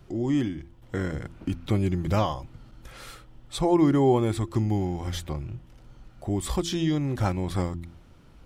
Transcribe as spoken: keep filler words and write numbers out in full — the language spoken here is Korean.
오일에 있던 일입니다. 서울의료원에서 근무하시던 고 서지윤 간호사